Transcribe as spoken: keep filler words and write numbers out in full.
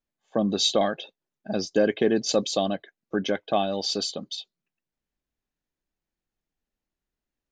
from the start as dedicated subsonic projectile systems.